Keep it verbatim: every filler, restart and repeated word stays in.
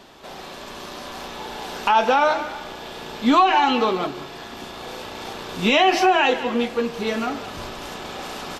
आज यो आन्दोलन यस आइपुग्ने पनि थिएन।